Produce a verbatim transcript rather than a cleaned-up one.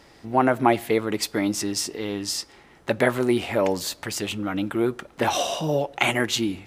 One of my favorite experiences is the Beverly Hills Precision Running Group. The whole energy